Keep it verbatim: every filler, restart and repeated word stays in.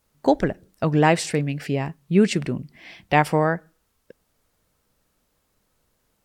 koppelen. Ook livestreaming via YouTube doen. Daarvoor